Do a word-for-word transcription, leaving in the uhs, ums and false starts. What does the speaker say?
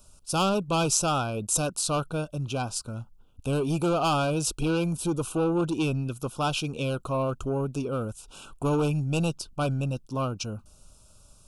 Side by side sat Sarka and Jaska, their eager eyes peering through the forward end of the flashing air car toward the earth, growing minute by minute larger.